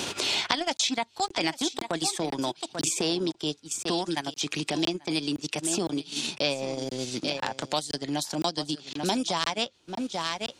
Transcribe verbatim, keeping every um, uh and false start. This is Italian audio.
Allora ci racconta innanzitutto quali sono i semi che tornano ciclicamente nelle indicazioni eh, a proposito del nostro modo di mangiare, mangiare